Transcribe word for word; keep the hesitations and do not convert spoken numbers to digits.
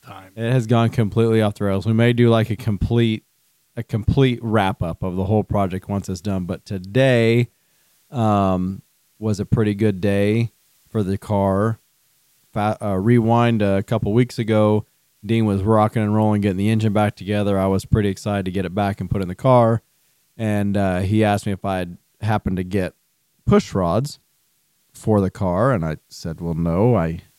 time. It has gone completely off the rails. We may do like a complete a complete wrap up of the whole project once it's done. But today um, was a pretty good day for the car. Fa- uh, rewind a couple weeks ago, Dean was rocking and rolling, getting the engine back together. I was pretty excited to get it back and put it in the car. And uh, he asked me if I'd happened to get push rods for the car. And I said, well, no, I,